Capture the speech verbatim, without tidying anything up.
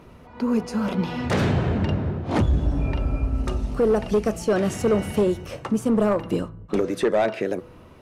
Due giorni. Quell'applicazione è solo un fake, mi sembra ovvio. Lo diceva anche la...